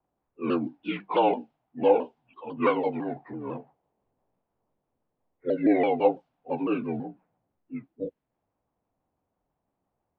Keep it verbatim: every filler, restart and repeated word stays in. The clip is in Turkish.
İlkan'la diğer adını unuttum ya. Onların adam, adı neydi onun?